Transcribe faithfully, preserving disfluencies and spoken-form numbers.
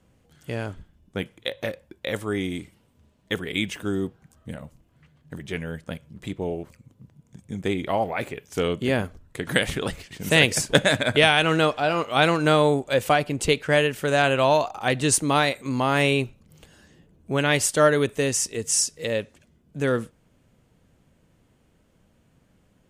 Yeah. Like every every age group, you know, every gender, like people, they all like it. So yeah, congratulations. Thanks. Yeah, I don't know. I don't. I don't know if I can take credit for that at all. I just my my when I started with this, it's it there.